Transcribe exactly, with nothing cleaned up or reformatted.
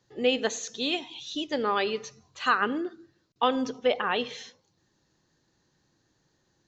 neu ddysgu hyd yn oed tan, ond fe aeth.